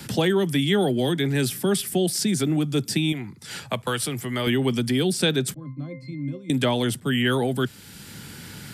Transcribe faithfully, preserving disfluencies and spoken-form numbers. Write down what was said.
Player of the Year award in his first full season with the team. A person familiar with the deal said it's worth nineteen million dollars per year over